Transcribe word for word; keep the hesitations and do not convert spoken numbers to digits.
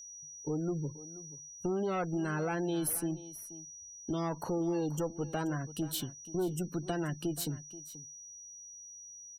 onugbu nri ọdịnala na-esi n'ọkụ wee jupụta na kichin wee jupụta na kichin